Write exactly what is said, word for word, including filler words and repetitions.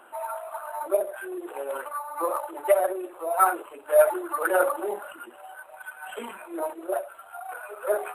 التي مدار القرآن الكريم ولا بوكي حزنا